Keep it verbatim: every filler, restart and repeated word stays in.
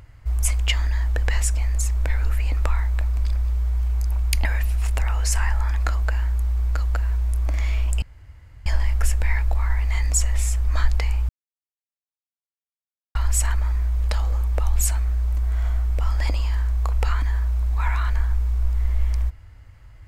cinchona pubescens, Peruvian bark, Erythrocylon coca, coca, Ilex paraguarinensis, mate, Balsamum, tolu balsam, Paulinia cupana, guarana,